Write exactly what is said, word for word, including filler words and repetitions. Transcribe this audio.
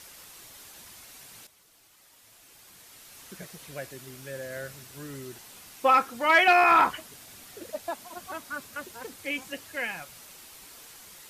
I just wiped me midair. Rude. Fuck right off! Piece of crap!